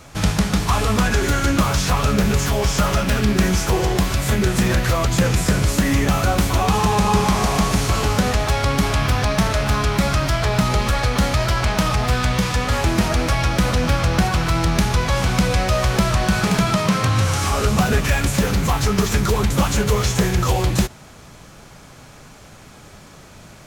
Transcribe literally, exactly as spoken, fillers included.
Alle meine Hühnerschalen in den Strohschalen in den Stroh. Findet ihr Gott, jetzt sind sie alle froh. Alle meine Gänschen watschen durch den Grund, watschen durch den Grund.